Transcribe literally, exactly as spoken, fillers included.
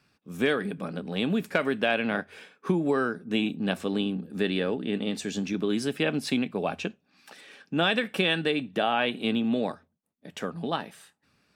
very abundantly. And we've covered that in our Who Were the Nephilim video in Answers and Jubilees. If you haven't seen it, go watch it. Neither can they die anymore. Eternal life.